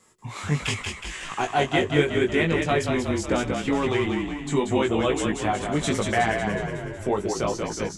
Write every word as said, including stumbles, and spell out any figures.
I, I get the, the Daniel Tice move was done purely to avoid the luxury tax, which is a bad move for the Celtics.